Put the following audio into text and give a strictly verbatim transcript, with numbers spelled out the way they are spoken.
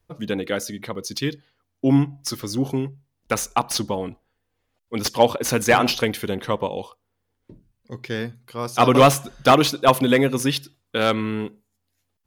wie deine geistige Kapazität, um zu versuchen, das abzubauen. Und es braucht, ist halt sehr anstrengend für deinen Körper auch. Okay, krass. Aber, aber du hast dadurch auf eine längere Sicht ähm,